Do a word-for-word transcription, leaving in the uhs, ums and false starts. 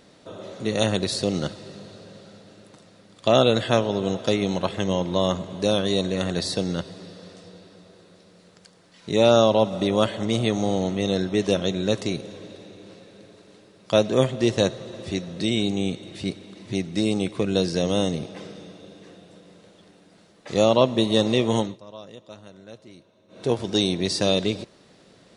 لأهل السنة. قال الحافظ ابن القيم رحمه الله داعيا لأهل السنة: يا رب واحمهم من البدع التي قد أحدثت في الدين في, في الدين كل الزمان. يا رب جنبهم طرائقها التي تفضي بسالك